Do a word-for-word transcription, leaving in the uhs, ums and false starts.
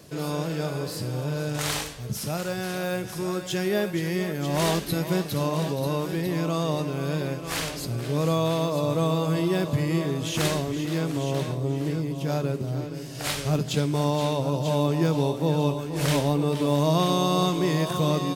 سر کوچه بی عاطف تابا ویرانه سنگ را راهی پیشانی ما می کردن هرچه ما آیه و قرآن و دعا می خواندن